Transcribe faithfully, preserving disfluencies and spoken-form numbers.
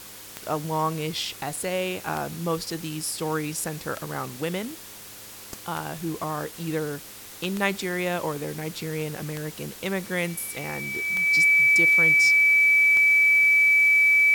a longish essay. Uh, most of these stories center around women uh, who are either in Nigeria or they're Nigerian American immigrants, and just different